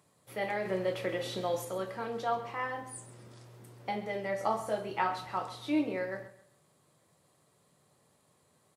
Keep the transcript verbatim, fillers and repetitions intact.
thinner than the traditional silicone gel pads. And then there's also the Ouch Pouch Junior,